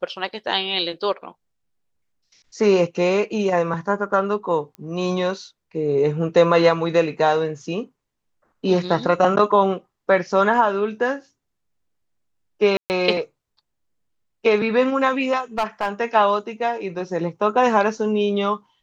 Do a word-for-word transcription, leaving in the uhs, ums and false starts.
personas que están en el entorno. Sí, es que, y además está tratando con niños, que es un tema ya muy delicado en sí, y estás Ujú. tratando con personas adultas Es- que, que viven una vida bastante caótica, y entonces les toca dejar a su niño,